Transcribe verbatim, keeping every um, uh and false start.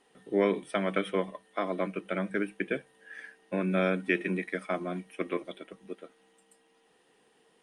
Уол саҥата суох аҕалан туттаран кэбиспитэ, уонна дьиэтин диэки хааман сурдурҕата турбута